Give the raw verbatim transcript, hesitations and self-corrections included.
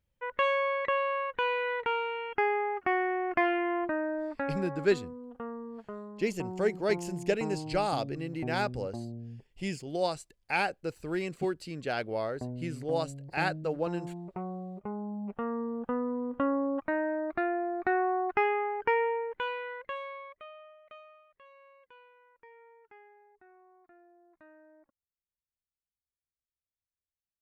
In the division, Jason, Frank Reich, since getting this job in Indianapolis, he's lost at the three and fourteen Jaguars. He's lost at the one and